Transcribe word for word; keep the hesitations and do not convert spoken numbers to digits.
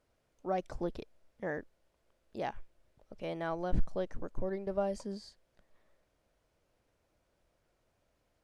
right click it, or yeah. Okay, now left click recording devices.